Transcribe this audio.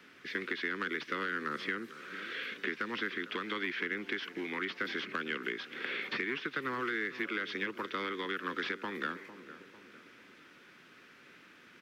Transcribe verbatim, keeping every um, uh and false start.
que se llama El Estado de la Nación, que estamos efectuando diferentes humoristas españoles. ¿Sería usted tan amable de decirle al señor portavoz del Gobierno que se ponga?